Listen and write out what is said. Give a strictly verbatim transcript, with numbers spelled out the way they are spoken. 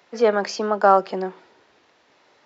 Максима Галкина.